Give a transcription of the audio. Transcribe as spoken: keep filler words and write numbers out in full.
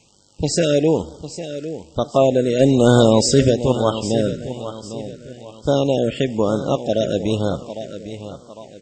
فسألوه فقال لأنها صفة الرحمن، فأنا أحب أن أقرأ بها.